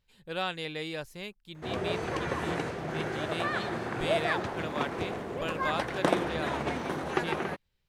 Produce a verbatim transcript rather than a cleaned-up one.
र्‌हाने लेई असें किन्नी मेह्‌नत कीती ते जि'नें गी बेरैह्‌म कड़वाटें बर्बाद करी ओड़ेआ। शिल्प